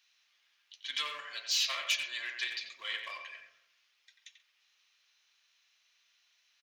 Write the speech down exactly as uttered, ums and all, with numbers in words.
Tudor had such an irritating way about him.